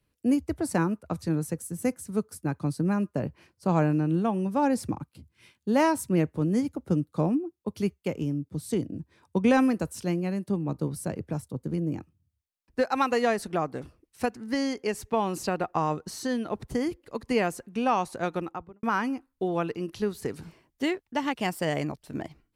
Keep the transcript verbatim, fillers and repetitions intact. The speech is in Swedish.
nittio procent av trehundrasextiosex vuxna konsumenter så har den en långvarig smak. Läs mer på niko punkt com och klicka in på syn. Och glöm inte att slänga din tomma dosa i plaståtervinningen. Du, Amanda, jag är så glad du. För att vi är sponsrade av Synoptik och deras glasögonabonnemang All Inclusive. Du, det här kan jag säga är något för mig.